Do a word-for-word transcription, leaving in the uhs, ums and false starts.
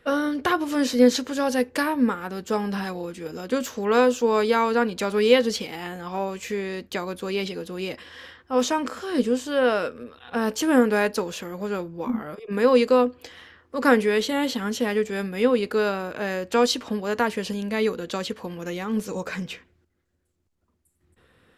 嗯，大部分时间是不知道在干嘛的状态，我觉得就除了说要让你交作业之前，然后去交个作业、写个作业，然后上课也就是，呃，基本上都在走神儿或者玩儿，没有一个，我感觉现在想起来就觉得没有一个呃朝气蓬勃的大学生应该有的朝气蓬勃的样子，我感觉。